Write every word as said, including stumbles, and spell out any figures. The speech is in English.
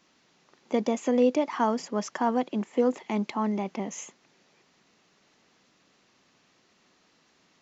The desolated house was covered in filth and torn letters.